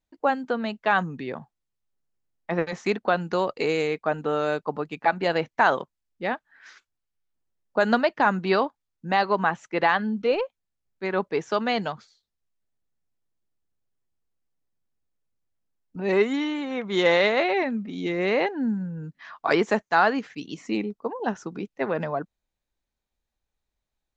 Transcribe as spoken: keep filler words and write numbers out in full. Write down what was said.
cuando me cambio, es decir, cuando, eh, cuando como que cambia de estado, ¿ya? Cuando me cambio, me hago más grande, pero peso menos. ¡Ey! Bien, bien. Oye, esa estaba difícil. ¿Cómo la supiste? Bueno, igual.